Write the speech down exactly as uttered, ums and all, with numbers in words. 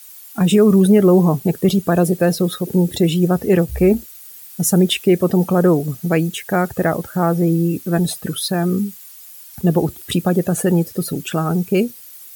a žijou různě dlouho. Někteří parazité jsou schopní přežívat i roky a samičky potom kladou vajíčka, která odcházejí ven s trusem, nebo v případě tasenic to jsou články